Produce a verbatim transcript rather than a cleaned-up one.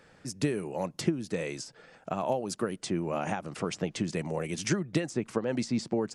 He's due on Tuesdays. Uh, always great to uh, have him first thing Tuesday morning. It's Drew Dinsick from N B C Sports.